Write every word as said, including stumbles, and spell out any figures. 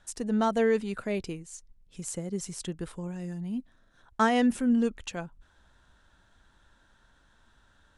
"To the mother of Eucrates," he said as he stood before Ione, "I am from Leuctra."